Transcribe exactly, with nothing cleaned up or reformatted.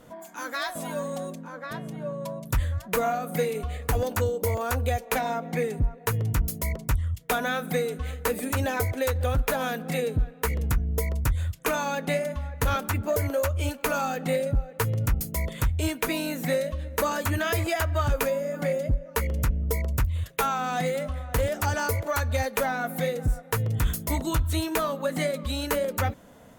Agasio, Agasio. Brave, I won't go go and get copy. Panave, if you in a play, don't tante. Claude, my people know in Claude. In Pinze, but you not here but Ray. Ah, eh, eh, all up pro get dry face. Google team on with a guinea.